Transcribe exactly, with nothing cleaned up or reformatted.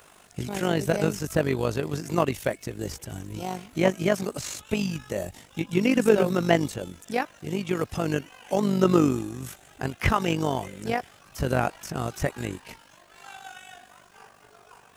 He tries, tries that. That's the time he was. It was. It's not effective this time. He, yeah. He, has, he hasn't got the speed there. You, you need a bit so, of momentum. Yep. You need your opponent on the move and coming on yep. to that uh, technique.